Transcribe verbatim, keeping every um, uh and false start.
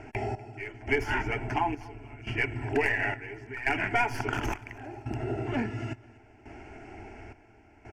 If this is a consular ship, where is the ambassador?